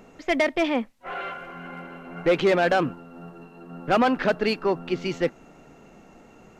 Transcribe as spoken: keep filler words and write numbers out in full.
उससे डरते हैं। देखिए मैडम, रमन खत्री को किसी से